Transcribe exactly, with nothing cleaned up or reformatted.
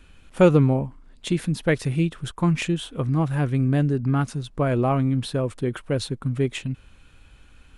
Furthermore, Chief Inspector Heat was conscious of not having mended matters by allowing himself to express a conviction.